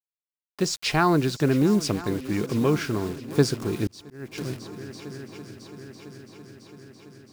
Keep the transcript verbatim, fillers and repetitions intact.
This challenge is going to mean something for you emotionally, physically, and spiritually.